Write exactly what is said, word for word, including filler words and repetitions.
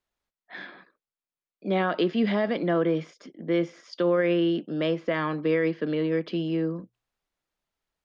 Now, if you haven't noticed, this story may sound very familiar to you.